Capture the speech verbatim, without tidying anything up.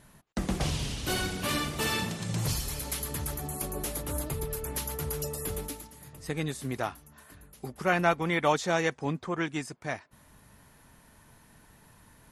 세계뉴스입니다. 우크라이나군이 러시아의 본토를 기습해